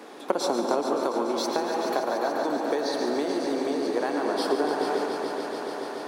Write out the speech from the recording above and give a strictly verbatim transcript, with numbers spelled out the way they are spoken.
Presentar el protagonista carregat d'un pes més i més gran a mesura